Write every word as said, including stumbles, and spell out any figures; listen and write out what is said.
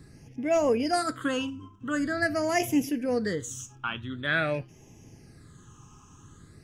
Bro, you're not a crane. Bro, you don't have a license to draw this. I do now.